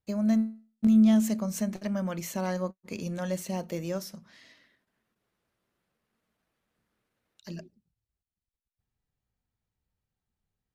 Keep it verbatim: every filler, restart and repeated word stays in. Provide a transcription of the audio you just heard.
que una niña se concentre en memorizar algo que, y no le sea tedioso. A la-